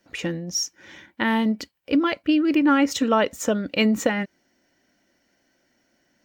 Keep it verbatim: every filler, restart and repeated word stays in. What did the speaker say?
options. And it might be really nice to light some incense